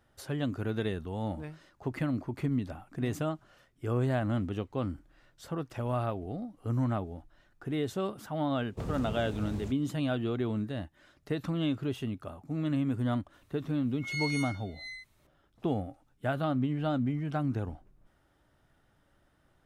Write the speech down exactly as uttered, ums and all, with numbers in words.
설령 그러더라도 네. 국회는 국회입니다. 그래서 여야는 무조건 서로 대화하고 의논하고 그래서 상황을 풀어나가야 되는데 민생이 아주 어려운데 대통령이 그러시니까 국민의힘이 그냥 대통령 눈치 보기만 하고 또 야당은 민주당은 민주당대로